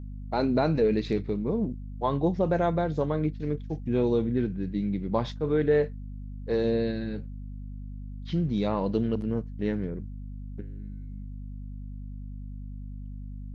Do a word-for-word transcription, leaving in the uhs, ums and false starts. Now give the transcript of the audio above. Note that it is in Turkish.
Ben ben de öyle şey yapıyorum. Ama Van Gogh'la beraber zaman geçirmek çok güzel olabilir dediğin gibi. Başka böyle e, kimdi ya? Adamın adını hatırlayamıyorum. Hmm,